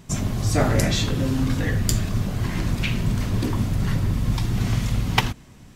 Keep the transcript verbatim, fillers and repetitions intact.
Sorry, I should have been over there.